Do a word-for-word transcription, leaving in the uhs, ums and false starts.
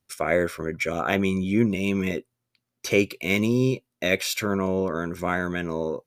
fired from a job. I mean, you name it, take any external or environmental